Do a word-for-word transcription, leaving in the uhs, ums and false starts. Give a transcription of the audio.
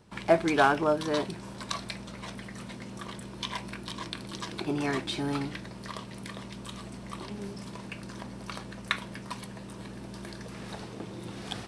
Every dog loves it. You can hear it chewing.